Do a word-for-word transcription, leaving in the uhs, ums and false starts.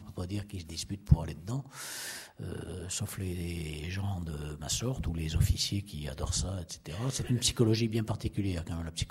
On ne va pas dire qu'ils se disputent pour aller dedans, euh, sauf les gens de ma sorte ou les officiers qui adorent ça, et cetera. C'est une psychologie bien particulière quand même, la psychologie.